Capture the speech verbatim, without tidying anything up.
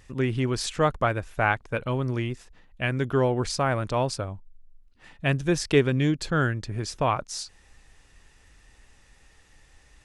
He was struck by the fact that Owen Leith and the girl were silent also, and this gave a new turn to his thoughts.